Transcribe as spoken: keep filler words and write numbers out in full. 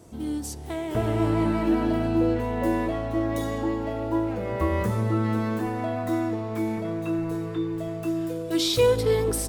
his hand. A shooting star